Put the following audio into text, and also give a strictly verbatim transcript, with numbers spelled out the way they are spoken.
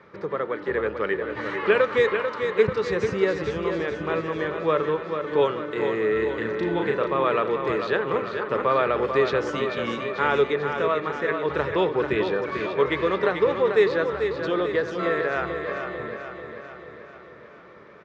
para cualquier eventualidad. Claro que, claro que esto se hacía, si yo no me, mal no me acuerdo, con eh, el tubo que tapaba la botella, ¿no? Tapaba la botella así y, ah, lo que necesitaba además eran otras dos botellas, porque con otras dos botellas yo lo que hacía era